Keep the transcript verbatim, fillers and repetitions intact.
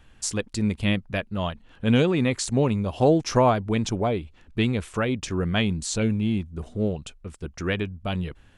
slept in the camp that night, and early next morning the whole tribe went away, being afraid to remain so near the haunt of the dreaded Bunyip.